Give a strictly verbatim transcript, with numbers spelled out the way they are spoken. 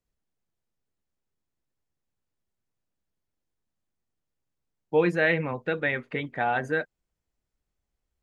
Pois é, irmão, também eu fiquei em casa.